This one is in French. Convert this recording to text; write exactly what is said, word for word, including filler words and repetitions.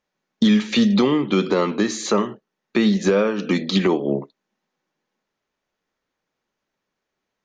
Il fit don de d'un dessin paysage de Guillereau.